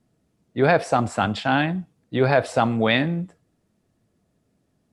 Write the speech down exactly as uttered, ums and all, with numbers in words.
You have some sunshine, you have some wind,